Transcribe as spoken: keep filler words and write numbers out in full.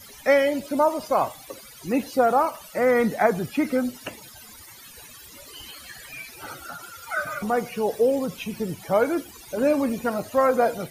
and some other stuff. Mix that up and add the chicken. Make sure all the chicken's coated, and then we're just going to throw that in the